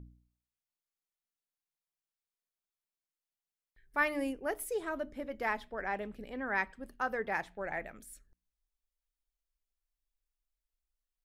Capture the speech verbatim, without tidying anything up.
Finally, let's see how the Pivot Dashboard item can interact with other dashboard items.